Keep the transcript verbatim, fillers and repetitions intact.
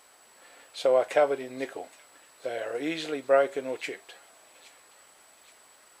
so are covered in nickel. They are easily broken or chipped.